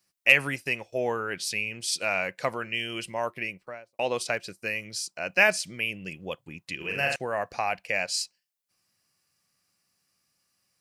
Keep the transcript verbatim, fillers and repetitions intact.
everything horror, it seems. Uh, cover news, marketing, press, all those types of things. Uh, that's mainly what we do, and that's where our podcasts